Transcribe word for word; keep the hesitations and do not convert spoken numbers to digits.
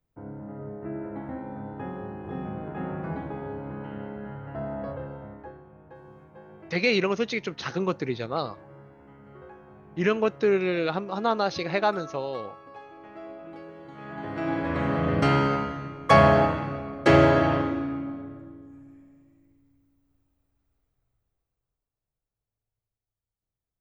되게 이런 거 솔직히 좀 작은 것들이잖아. 이런 것들을 한, 하나하나씩 해가면서